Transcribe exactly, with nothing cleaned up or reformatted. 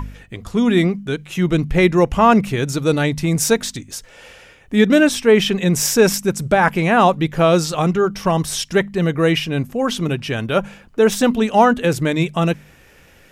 including the Cuban Pedro Pan kids of the nineteen sixties. The administration insists it's backing out because under Trump's strict immigration enforcement agenda, there simply aren't as many unaccompanied